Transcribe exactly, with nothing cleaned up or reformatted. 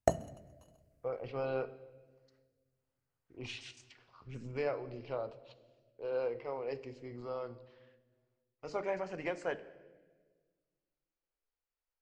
Weil ich meine, ich, sehr unikat. Äh, kann man echt nichts gegen sagen. Weißt du auch gleich, was er die ganze Zeit